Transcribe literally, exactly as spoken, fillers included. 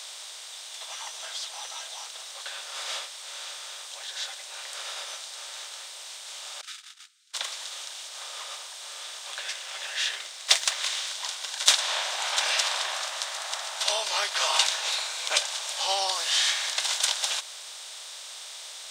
Oh my God. Holy shit.